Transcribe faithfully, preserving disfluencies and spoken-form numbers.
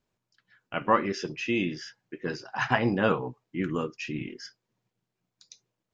I brought you some cheese because I know you love cheese.